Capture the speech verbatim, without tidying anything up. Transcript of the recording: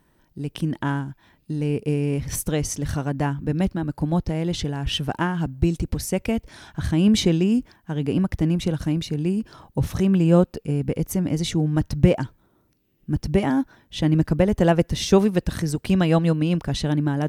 לקנאה, לסטרס, לחרדה, באמת מהמקומות האלה של ההשוואה הבלתי פוסקת. החיים שלי, הרגעים הקטנים של החיים שלי, הופכים להיות אה, בעצם איזשהו מטבע. מטבע שאני מקבלת אליו את השווי ואת החיזוקים היומיומיים, כאשר אני מעלה